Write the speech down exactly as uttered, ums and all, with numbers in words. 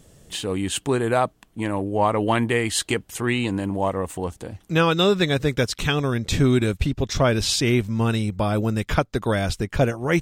So you split it up, you know, water one day, skip three, and then water a fourth day. Now, another thing I think that's counterintuitive, people try to save money by when they cut the grass, they cut it right